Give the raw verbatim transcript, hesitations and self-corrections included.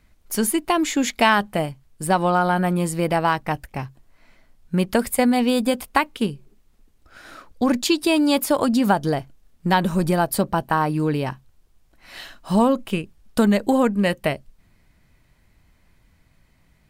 Co si tam šuškáte? Zavolala na ně zvědavá Katka. My to chceme vědět taky. Určitě něco o divadle, nadhodila copatá Julia. Holky, to neuhodnete.